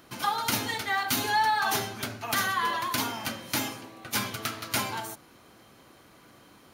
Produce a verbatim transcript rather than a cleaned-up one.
Open up your eyes.